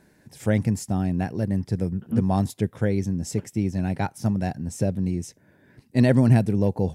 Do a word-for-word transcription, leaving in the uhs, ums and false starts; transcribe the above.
Frankenstein. That led into the, the monster craze in the sixties, and I got some of that in the seventies. And everyone had their local